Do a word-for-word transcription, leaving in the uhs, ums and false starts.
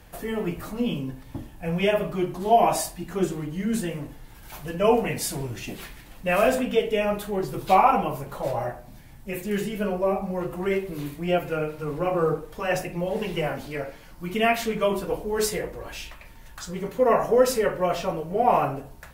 fairly clean, and we have a good gloss because we're using the no-rinse solution. Now, as we get down towards the bottom of the car, if there's even a lot more grit and we have the, the rubber plastic molding down here, we can actually go to the horsehair brush. So we can put our horsehair brush on the wand